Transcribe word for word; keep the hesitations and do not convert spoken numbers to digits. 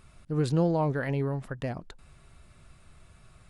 There was no longer any room for doubt.